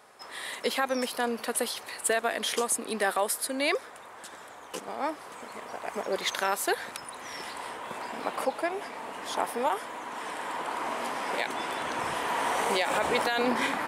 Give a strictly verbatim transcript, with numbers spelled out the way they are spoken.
Ich habe mich dann tatsächlich selber entschlossen, ihn da rauszunehmen. Ja, hier einmal über die Straße. Mal gucken, schaffen wir. Ja, ja, habe ihn dann